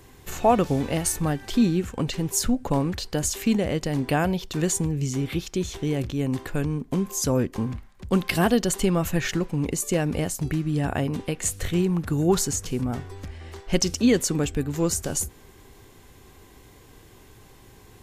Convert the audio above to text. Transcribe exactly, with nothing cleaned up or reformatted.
Forderung erstmal tief und hinzu kommt, dass viele Eltern gar nicht wissen, wie sie richtig reagieren können und sollten. Und gerade das Thema Verschlucken ist ja im ersten Babyjahr ein extrem großes Thema. Hättet ihr zum Beispiel gewusst, dass